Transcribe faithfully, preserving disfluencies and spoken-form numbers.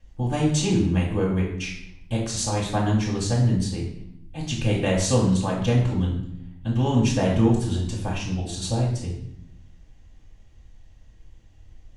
Well, they too may grow rich, exercise financial ascendancy, educate their sons like gentlemen, and launch their daughters into fashionable society.